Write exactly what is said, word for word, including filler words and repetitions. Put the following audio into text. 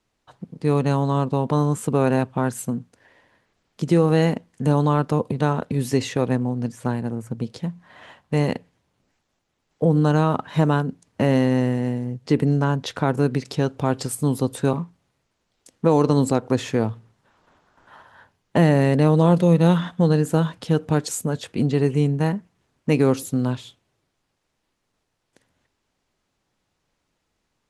Diyor Leonardo, bana nasıl böyle yaparsın? Gidiyor ve Leonardo ile yüzleşiyor ve Mona Lisa ile de tabii ki. Ve onlara hemen eee, cebinden çıkardığı bir kağıt parçasını uzatıyor ve oradan uzaklaşıyor. Eee Leonardo ile Mona Lisa kağıt parçasını açıp incelediğinde ne görsünler?